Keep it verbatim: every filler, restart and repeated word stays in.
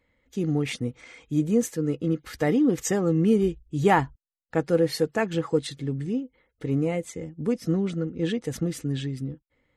Какой мощный, единственный и неповторимый в целом мире «я», который все так же хочет любви, принятия, быть нужным и жить осмысленной жизнью.